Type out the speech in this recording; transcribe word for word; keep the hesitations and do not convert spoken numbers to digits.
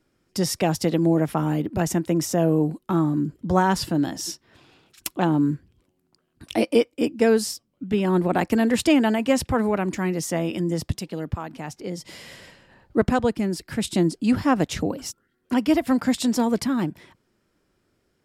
disgusted and mortified by something so um, blasphemous. Um, it, it goes beyond what I can understand. And I guess part of what I'm trying to say in this particular podcast is Republicans, Christians, you have a choice. I get it from Christians all the time.